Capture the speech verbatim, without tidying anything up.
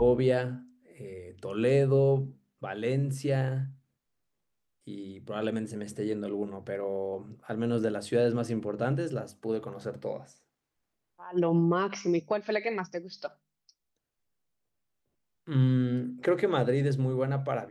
Segovia, eh, Toledo, Valencia y probablemente se me esté yendo alguno, pero al menos de las ciudades más importantes las pude conocer todas. A lo máximo. ¿Y cuál fue la que más te gustó? Mm, creo que Madrid es muy buena para